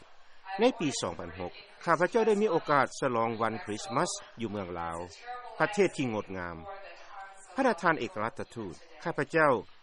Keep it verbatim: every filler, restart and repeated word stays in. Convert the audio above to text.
ในปีสองพันหกข้าพเจ้าได้มีโอกาสฉลองวันคริสต์มาสอยู่เมืองลาวประเทศที่งดงามพระราชทานเอกอัครราชทูตข้าพเจ้า